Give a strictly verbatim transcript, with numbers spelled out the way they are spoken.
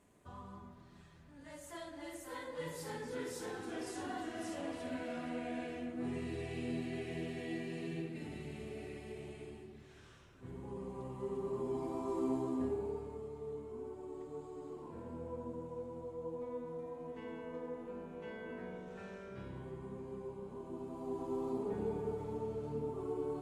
Listen, listen, listen, listen, listen, listen, weeping.